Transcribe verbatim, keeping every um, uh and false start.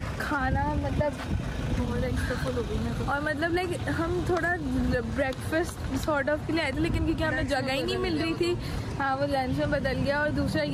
खाना मतलब बहुत एक्स्ट्रा फुल हो गई मैं। और मतलब लाइक हम थोड़ा ब्रेकफास्ट सॉर्ट ऑफ के लिए आए थे, लेकिन क्योंकि हमें जगह ही नहीं मिल रही थी, हाँ वो लंच में बदल गया। और दूसरा